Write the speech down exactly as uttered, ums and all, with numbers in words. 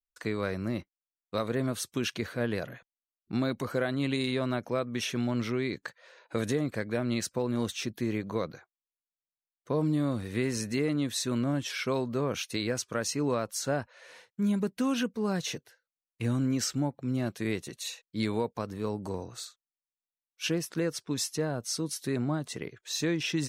войны во время вспышки холеры. Мы похоронили ее на кладбище Монжуик в день, когда мне исполнилось четыре года. Помню, весь день и всю ночь шел дождь, и я спросил у отца, «Небо тоже плачет?» И он не смог мне ответить, его подвел голос. Шесть лет спустя отсутствие матери все еще